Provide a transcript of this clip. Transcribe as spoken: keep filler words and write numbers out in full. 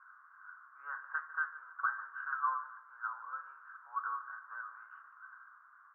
we have factored in financial loss in our earnings models and valuations.